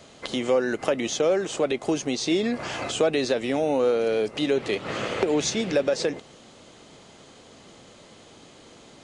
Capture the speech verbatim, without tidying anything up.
qui volent près du sol, soit des cruise missiles, soit des avions euh, pilotés. Aussi de la basse altitude.